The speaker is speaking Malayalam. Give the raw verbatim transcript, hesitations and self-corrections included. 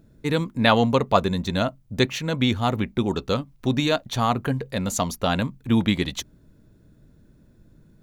ആയിരം നവംബർ പതിനഞ്ചിന് ദക്ഷിണ ബിഹാർ വിട്ടുകൊടുത്ത് പുതിയ ജാർഖണ്ഡ് എന്ന സംസ്ഥാനം രൂപീകരിച്ചു.